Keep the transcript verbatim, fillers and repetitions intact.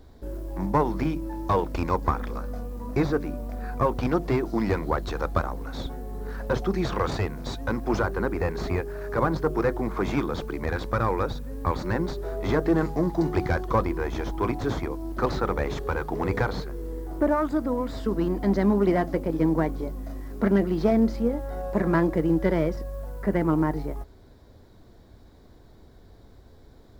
Vol dir el qui no parla, és a dir, el qui no té un llenguatge de paraules. Estudis recents han posat en evidència que abans de poder confegir les primeres paraules, els nens ja tenen un complicat codi de gestualització que els serveix per a comunicar-se. Però els adults sovint ens hem oblidat d'aquest llenguatge. Per negligència, per manca d'interès, quedem al marge.